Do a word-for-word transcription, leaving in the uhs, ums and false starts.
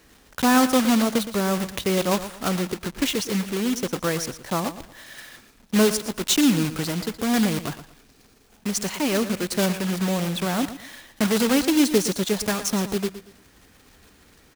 Clouds on her mother's brow had cleared off under the propitious influence of the brace of carp, most opportunely presented by a neighbour. Mister Hale had returned from his morning's round, and was awaiting his visitor just outside the...